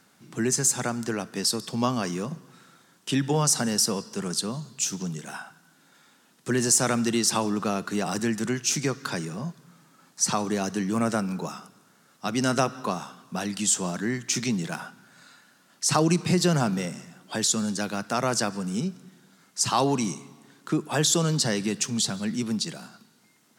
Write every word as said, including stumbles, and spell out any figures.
블레셋 사람들 앞에서 도망하여 길보아 산에서 엎드러져 죽으니라. 블레셋 사람들이 사울과 그의 아들들을 추격하여 사울의 아들 요나단과 아비나답과 말기수아를 죽이니라. 사울이 패전하매 활 쏘는 자가 따라잡으니 사울이 그 활 쏘는 자에게 중상을 입은지라.